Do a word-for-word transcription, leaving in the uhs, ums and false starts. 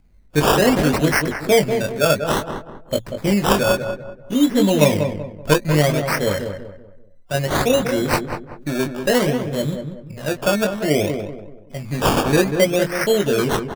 The soldiers wish to kill me at once, but the king said, "Leave him alone, put me on a chair." And the soldiers, who obeyed him, knelt on the floor, and who stood on their shoulders,